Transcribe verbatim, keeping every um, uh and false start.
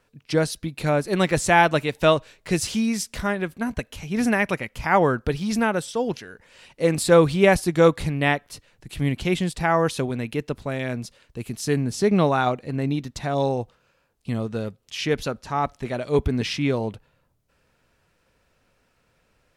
just because, and like a sad, like it felt, because he's kind of not the, he doesn't act like a coward, but he's not a soldier. And so he has to go connect the communications tower. So when they get the plans, they can send the signal out, and they need to tell, you know, the ships up top, they got to open the shield.